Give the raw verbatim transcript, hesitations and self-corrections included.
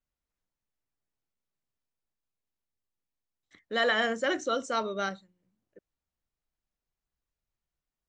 لا لا، انا هسألك سؤال صعب بقى عشان.